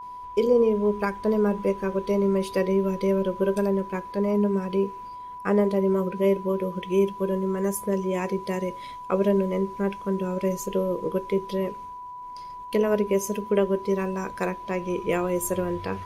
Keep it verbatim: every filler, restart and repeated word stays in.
ಇಲ್ಲಿ ನೀವು ಪ್ರಾರ್ಥನೆ ಮಾಡಬೇಕಾಗುತ್ತೆ. ನಿಮ್ಮ ಇಷ್ಟ ದೈವ ದೇವರ ಗುರುಗಳನ್ನು ಪ್ರಾರ್ಥನೆಯನ್ನು ಮಾಡಿ ಆನಂತರ ನಿಮ್ಮ ಹುಡುಗ ಇರ್ಬೋದು ಹುಡುಗಿ ಇರ್ಬೋದು ನಿಮ್ಮ ಮನಸ್ಸಿನಲ್ಲಿ ಯಾರಿದ್ದಾರೆ ಅವರನ್ನು ನೆನಪು ಮಾಡಿಕೊಂಡು ಅವರ ಹೆಸರು ಗೊತ್ತಿದ್ದರೆ, ಕೆಲವರಿಗೆ ಹೆಸರು ಕೂಡ ಗೊತ್ತಿರಲ್ಲ ಕರೆಕ್ಟಾಗಿ ಯಾವ ಹೆಸರು ಅಂತ,